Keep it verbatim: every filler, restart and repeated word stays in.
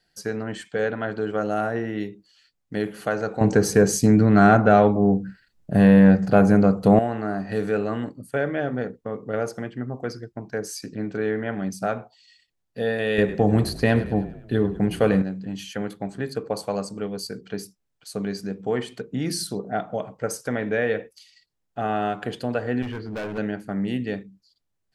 você não espera, mas Deus vai lá e meio que faz acontecer assim do nada, algo é, trazendo à tona, revelando. Foi a minha, minha- basicamente a mesma coisa que acontece entre eu e minha mãe, sabe? É, por muito tempo, eu, como te falei, né, a gente tinha muito conflito, eu posso falar sobre você, pra esse- sobre isso depois. Isso, para você ter uma ideia, a questão da religiosidade da minha família.